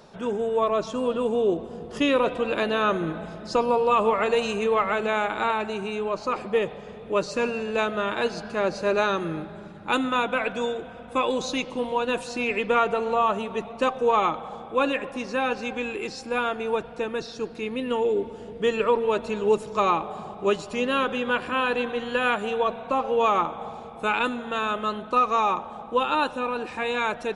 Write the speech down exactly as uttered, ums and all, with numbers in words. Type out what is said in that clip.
عبده ورسوله خيرة الأنام صلى الله عليه وعلى آله وصحبه وسلم أزكى سلام. أما بعد، فأوصيكم ونفسي عباد الله بالتقوى والاعتزاز بالإسلام والتمسك منه بالعروة الوثقى واجتناب محارم الله والطغوى. فأما من طغى وآثر الحياة